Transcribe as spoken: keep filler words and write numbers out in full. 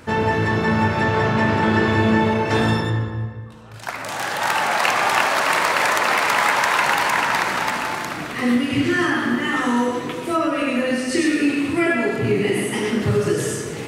And we have now, following those two incredible pianists and composers,